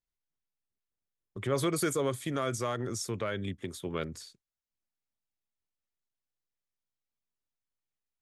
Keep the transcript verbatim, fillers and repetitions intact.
Okay, was würdest du jetzt aber final sagen, ist so dein Lieblingsmoment?